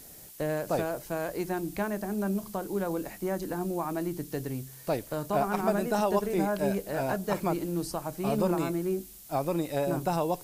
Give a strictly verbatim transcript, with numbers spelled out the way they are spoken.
طيب. فإذا كانت عندنا النقطة الأولى والاحتياج الأهم هو عملية التدريب. طيب طبعا عملية التدريب هذه أدت بأنه الصحفيين والعاملين اعذرني نعم. انتهى وقت